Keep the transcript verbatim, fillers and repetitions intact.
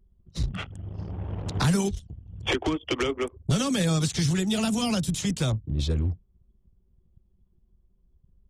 Allô? C'est quoi cette blague là? Non non mais euh, parce que je voulais venir la voir là tout de suite là. Il est jaloux.